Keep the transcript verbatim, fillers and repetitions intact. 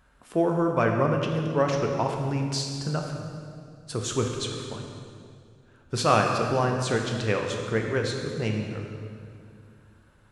For her, by rummaging in the brushwood often leads to nothing, so swift is her flight. Besides, a blind search entails great risk of naming her.